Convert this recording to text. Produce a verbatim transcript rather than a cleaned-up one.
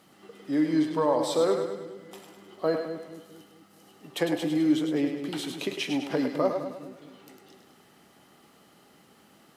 you use brass. So I tend to use a piece of kitchen paper